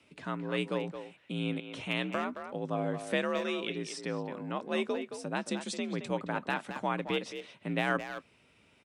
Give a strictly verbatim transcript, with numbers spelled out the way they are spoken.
become legal in Canberra, although federally it is still not legal. So that's interesting. We talk about that for quite a bit. And our